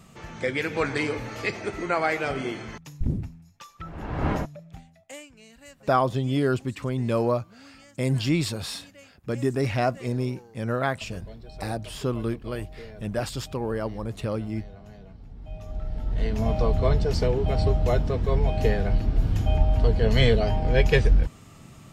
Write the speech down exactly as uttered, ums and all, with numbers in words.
Que viene por Dios. Una vaina bien. Thousand years between Noah and Jesus. But did they have any interaction? Absolutely. And that's the story I want to tell you. Y Motoconcha se busca su cuarto como quiera. Porque mira, ve que